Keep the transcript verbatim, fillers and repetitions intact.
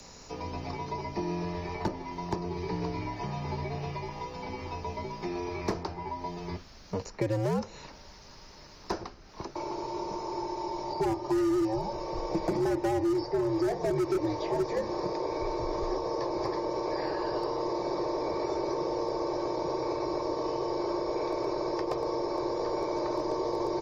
That's good enough. My battery's going dead. Let me get my charger.